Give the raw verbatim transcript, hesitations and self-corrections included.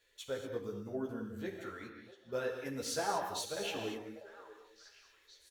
perspective of the Northern victory, but in the South especially,